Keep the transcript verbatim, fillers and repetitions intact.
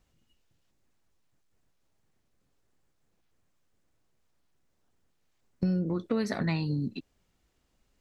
Ừ, bố tôi dạo này